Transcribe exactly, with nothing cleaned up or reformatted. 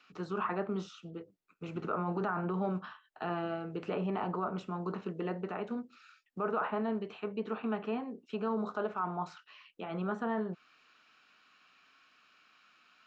تزور حاجات مش بت مش بتبقى موجودة عندهم. آه، بتلاقي هنا أجواء مش موجودة في البلاد بتاعتهم. برضو أحيانا بتحبي تروحي مكان فيه جو مختلف عن مصر. يعني مثلا